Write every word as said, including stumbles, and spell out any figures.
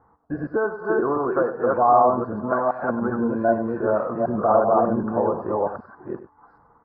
This serves to illustrate the violent and faction-ridden nature of Zimbabwean politics.